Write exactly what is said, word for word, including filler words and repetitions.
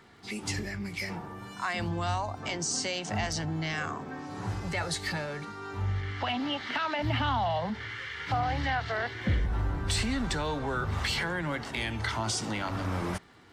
Lead to them again. I am well and safe as of now. That was code. When you coming home? Probably never. She and Doe were paranoid and constantly on the move.